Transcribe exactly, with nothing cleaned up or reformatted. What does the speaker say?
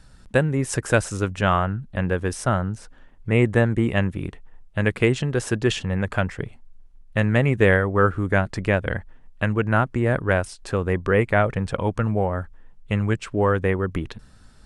Then these successes of John and of his sons made them be envied, and occasioned a sedition in the country. And many there were who got together, and would not be at rest till they brake out into open war, in which war they were beaten.